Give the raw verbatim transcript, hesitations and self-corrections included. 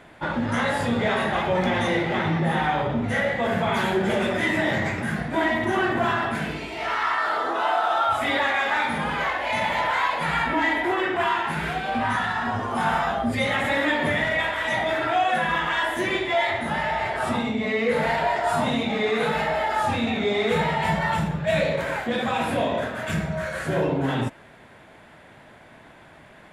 ¿Qué pasó?